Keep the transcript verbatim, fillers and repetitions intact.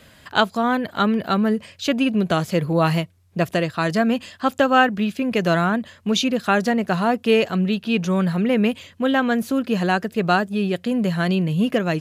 अफगान अमन अमल शदीद मुतासर हुआ है। दफ्तर खारजा में हफ्तावार ब्रीफिंग के दौरान मुशीर खारजा ने कहा कि अमरीकी ड्रोन हमले में मुल्ला मंसूर की हलाकत के बाद ये यकीन दहानी नहीं करवाई